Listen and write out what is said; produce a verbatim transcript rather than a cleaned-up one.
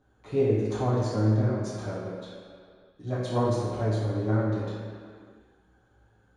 Here the tide is going down, said Herbert. Let's run to the place where we landed.